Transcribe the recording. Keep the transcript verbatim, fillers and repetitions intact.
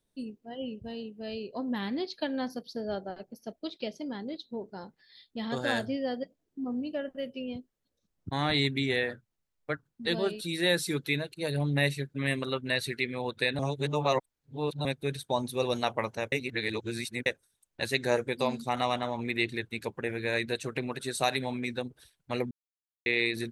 वही वही वही, और मैनेज करना सबसे ज्यादा, कि सब कुछ कैसे मैनेज होगा। यहाँ तो तो है। आधी से ज्यादा मम्मी कर देती हैं। हाँ ये भी है। बट देखो वही। चीजें ऐसी होती है ना कि आज हम नए शिफ्ट में मतलब नए सिटी में होते हैं ना, वहाँ पे तो बार वो हमें तो रिस्पॉन्सिबल बनना पड़ता है भाई कि लोग जितनी है। ऐसे घर पे तो हम हम्म। खाना वाना मम्मी देख लेती, कपड़े वगैरह इधर छोटे मोटे चीज सारी मम्मी एकदम मतलब